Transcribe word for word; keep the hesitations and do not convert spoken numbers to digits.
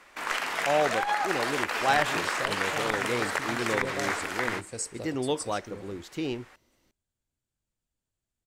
all but, you know, little flashes in those early games, even though the Blues are winning. It didn't look like the Blues team.